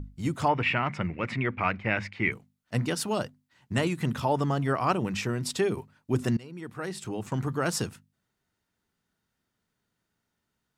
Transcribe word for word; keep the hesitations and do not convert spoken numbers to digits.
You call the shots on what's in your podcast queue. And guess what? Now you can call them on your auto insurance too with the Name Your Price tool from Progressive.